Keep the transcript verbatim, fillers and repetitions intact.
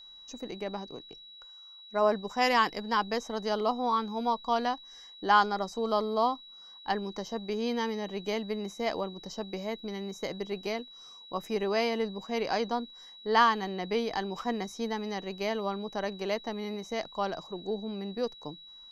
شوف الإجابة هتقول إيه. روى البخاري عن ابن عباس رضي الله عنهما قال: لعن رسول الله المتشبهين من الرجال بالنساء والمتشبهات من النساء بالرجال. وفي رواية للبخاري أيضا: لعن النبي المخنثين من الرجال والمترجلات من النساء، قال: اخرجوهم من بيوتكم.